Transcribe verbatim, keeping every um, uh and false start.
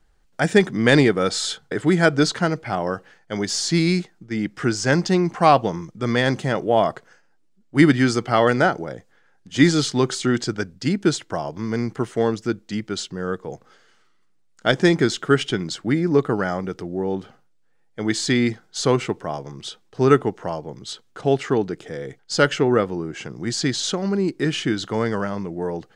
I think many of us, if we had this kind of power and we see the presenting problem, the man can't walk, we would use the power in that way. Jesus looks through to the deepest problem and performs the deepest miracle. I think as Christians, we look around at the world and we see social problems, political problems, cultural decay, sexual revolution. We see so many issues going around the world,